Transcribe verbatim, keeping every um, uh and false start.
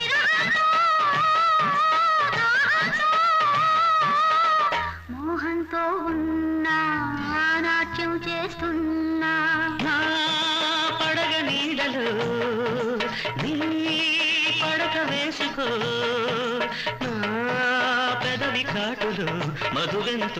మోహంతో ఉన్నా నాట్యం చేస్తున్నా నా పడగ నీడలో నీ పడక వేసుకో నా పెదవి కాటులో మధుగంతో